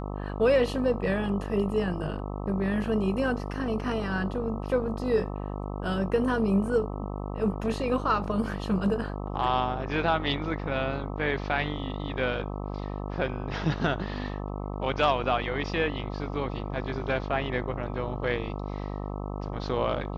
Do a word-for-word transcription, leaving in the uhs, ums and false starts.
我也是被别人推荐的，有别人说你一定要去看一看呀，这部这部剧，呃，跟他名字不是一个画风什么的啊，就是他名字可能被翻译译的很，我知道我知道，有一些影视作品，它就是在翻译的过程中会怎么说，